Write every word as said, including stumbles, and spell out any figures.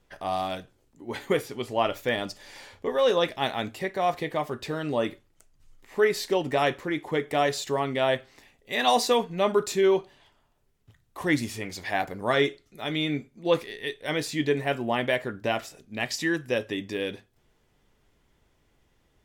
uh, with with a lot of fans. But really, like, on, on kickoff, kickoff return, like, pretty skilled guy, pretty quick guy, strong guy. And also, number two, crazy things have happened, right? I mean, look, it, M S U didn't have the linebacker depth next year that they did